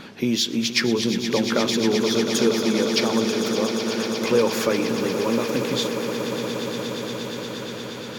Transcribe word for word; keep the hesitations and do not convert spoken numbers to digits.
He's he's chosen Doncaster Rovers out to the uh, challenge for that playoff fight in League One. I think he's